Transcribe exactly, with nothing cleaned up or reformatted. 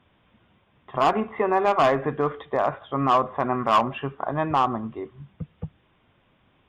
Traditionellerweise durfte der Astronaut seinem Raumschiff einen Namen geben.